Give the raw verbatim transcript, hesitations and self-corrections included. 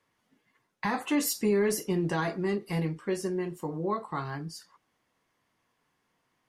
After Speer's indictment and imprisonment for war crimes.